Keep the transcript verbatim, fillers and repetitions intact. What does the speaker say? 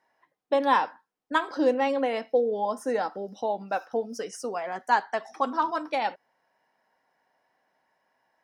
เป็นแบบนั่งพื้นแม่งเลยปูเสื่อปูพรมแบบพรมสวยๆแล้วจัดแต่คนเฒ่าคนแก่